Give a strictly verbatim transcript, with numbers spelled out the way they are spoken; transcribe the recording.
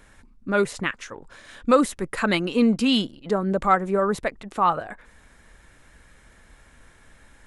Most natural, most becoming indeed on the part of your respected father.